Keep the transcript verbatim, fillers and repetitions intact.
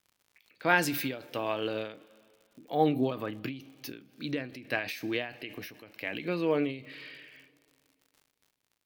kvázi fiatal, angol vagy brit identitású játékosokat kell igazolni,